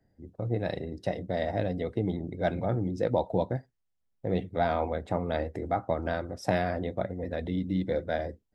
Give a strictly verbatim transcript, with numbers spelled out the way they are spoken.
có khi lại chạy về, hay là nhiều khi mình gần quá mình dễ bỏ cuộc ấy. Thế mình vào mà trong này từ Bắc vào Nam nó xa như vậy, bây giờ đi đi về về